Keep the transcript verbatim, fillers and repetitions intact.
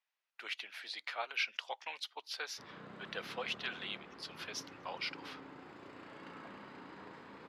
Durch den physikalischen Trocknungsprozess wird der feuchte Lehm zum festen Baustoff.